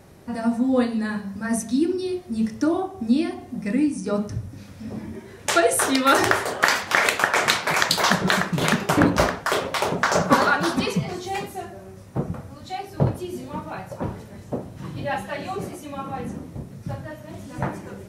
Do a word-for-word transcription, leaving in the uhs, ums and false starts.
Довольно. Мозги мне никто не грызет. Спасибо. А здесь получается, получается уйти зимовать. Или остаемся зимовать. Тогда, знаете, давайте как